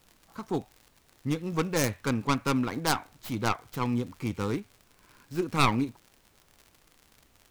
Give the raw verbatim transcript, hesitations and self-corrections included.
khắc phục những vấn đề cần quan tâm lãnh đạo, chỉ đạo trong nhiệm kỳ tới. Dự thảo nghị